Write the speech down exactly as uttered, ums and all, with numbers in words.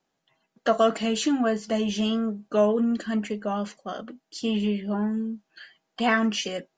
The location was Beijing Golden Country Golf Club, Qicheng Township.